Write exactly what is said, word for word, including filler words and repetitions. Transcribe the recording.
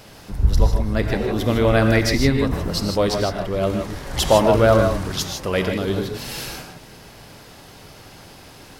It was looking like it was going to be one of them nights again, but listen, the boys adapted well and responded well, and we're just delighted now that